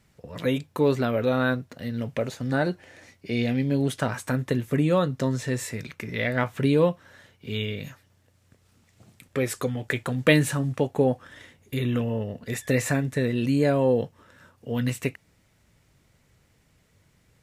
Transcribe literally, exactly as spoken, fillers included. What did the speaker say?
ricos, la verdad, en lo personal. Eh, a mí me gusta bastante el frío, entonces el que haga frío, eh, pues como que compensa un poco eh, lo estresante del día o, o en este